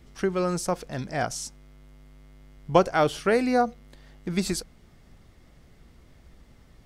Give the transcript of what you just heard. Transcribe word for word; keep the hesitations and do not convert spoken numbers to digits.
prevalence of M S. But Australia, which is